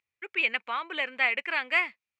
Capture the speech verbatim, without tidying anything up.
என்ன பாம்புல இருந்தா எடுக்கறாங்க?